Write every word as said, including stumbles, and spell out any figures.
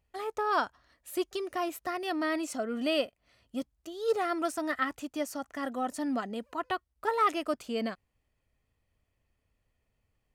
मलाई त सिक्किमका स्थानीय मानिसहरूले यति राम्रोसँग आतिथ्य सत्कार गर्छन् भन्ने पटक्क लागेको थिएन।